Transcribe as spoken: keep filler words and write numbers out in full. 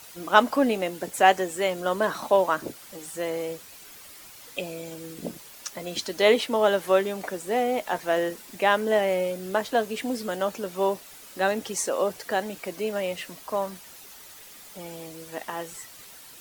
רמקולים הם בצד הזה, הם לא מאחורה, אז אני אשתדל לשמור על הווליום כזה, אבל גם ממש להרגיש מוזמנות לבוא, גם עם כיסאות כאן מקדימה יש מקום, ואז